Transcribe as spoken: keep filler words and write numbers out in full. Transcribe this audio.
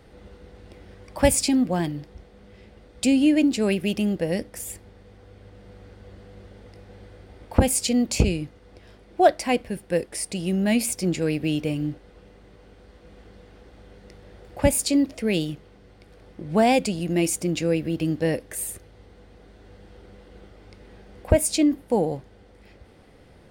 Question one. Do you enjoy reading books? Question two. What type of books do you most enjoy reading? Question three. Where do you most enjoy reading books? Question four.